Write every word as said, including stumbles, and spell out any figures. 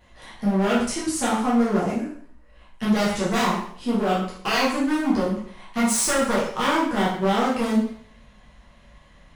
and rubbed himself on the leg, and after that he rubbed all the wounded, and so they all got well again